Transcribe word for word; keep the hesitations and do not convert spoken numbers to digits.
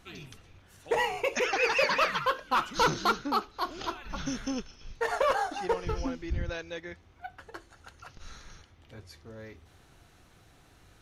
You don't even want to be near that nigga. That's great.